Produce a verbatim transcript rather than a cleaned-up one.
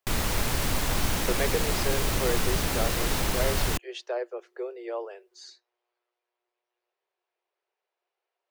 The mechanism for this process varies with each type of Gouniod lens.